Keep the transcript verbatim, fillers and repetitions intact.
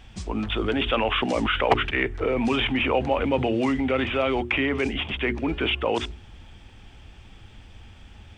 Und wenn ich dann auch schon mal im Stau stehe, äh, muss ich mich auch mal immer beruhigen, dass ich sage, okay, wenn ich nicht der Grund des Staus